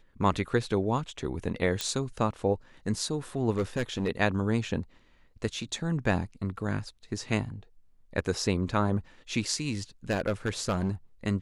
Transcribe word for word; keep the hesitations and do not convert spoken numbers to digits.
Monte Cristo watched her with an air so thoughtful and so full of affectionate admiration that she turned back and grasped his hand. At the same time she seized that of her son and